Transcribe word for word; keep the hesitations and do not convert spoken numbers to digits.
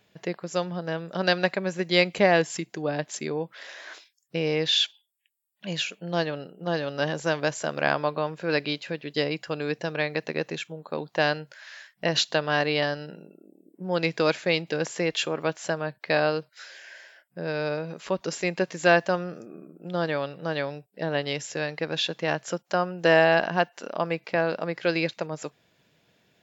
játékozom, hanem, hanem nekem ez egy ilyen kell szituáció, és, és nagyon, nagyon nehezen veszem rá magam, főleg így, hogy ugye itthon ültem rengeteget, és munka után este már ilyen monitorfénytől szétsorvadt szemekkel ö, fotoszintetizáltam, nagyon, nagyon elenyészően keveset játszottam, de hát amikkel, amikről írtam, azok